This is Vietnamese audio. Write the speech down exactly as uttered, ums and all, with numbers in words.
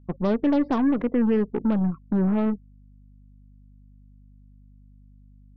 với cái lối sống và cái tư duy của mình nhiều hơn.